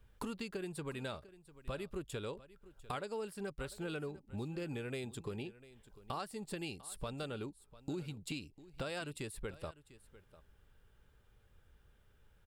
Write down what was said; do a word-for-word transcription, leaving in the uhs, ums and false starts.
కృతీకరించబడిన పరిపృచ్ఛలో అడగవలసిన ప్రశ్నలను ముందే నిర్ణయించుకొని, ఆశించని స్పందనలు ఊహించి తయారు చేసి పెడతాం.